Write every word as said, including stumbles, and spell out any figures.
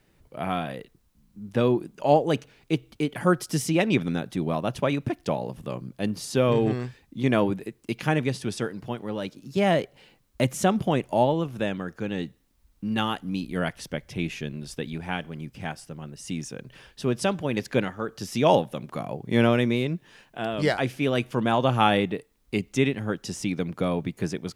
Uh, though all like it, it hurts to see any of them that do well. That's why you picked all of them. And so, mm-hmm. you know, it, it kind of gets to a certain point where like, yeah, at some point, all of them are going to not meet your expectations that you had when you cast them on the season. So at some point, it's going to hurt to see all of them go. You know what I mean? Um, yeah. I feel like Formaldehyde, it didn't hurt to see them go because it was